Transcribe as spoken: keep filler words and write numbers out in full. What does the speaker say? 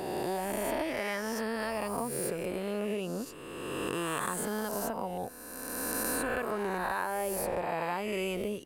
una gran confusión que tienen los gringos. Hacen una cosa como súper condimentada y súper cargada de ingredientes